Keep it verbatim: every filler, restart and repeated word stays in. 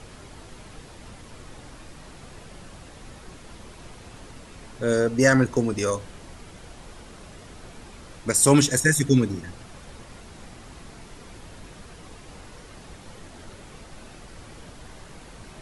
آه بيعمل كوميدي اه. بس هو مش اساسي كوميدي يعني.